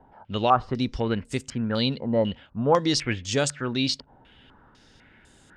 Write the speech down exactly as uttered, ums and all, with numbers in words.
The Lost City pulled in fifteen million dollars, and then Morbius was just released